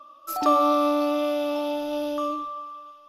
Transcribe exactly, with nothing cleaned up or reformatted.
Stay.